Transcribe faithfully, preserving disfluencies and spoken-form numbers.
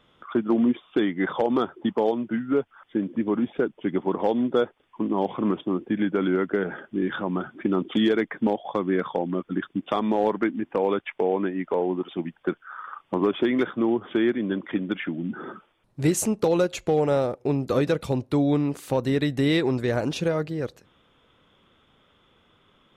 darum uns zeigen, kann man die Bahn bauen, sind die Voraussetzungen vorhanden. Und nachher müssen wir natürlich dann schauen, wie kann man Finanzierung machen, wie kann man vielleicht eine Zusammenarbeit mit allen Spanien eingehen oder so weiter. Also es ist eigentlich noch sehr in den Kinderschuhen. Wissen die Spanien und euer Kanton von dieser Idee und wie haben sie reagiert?